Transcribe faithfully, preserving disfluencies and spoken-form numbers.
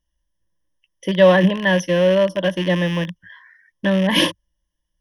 Si yo voy al gimnasio dos horas y ya me muero. No me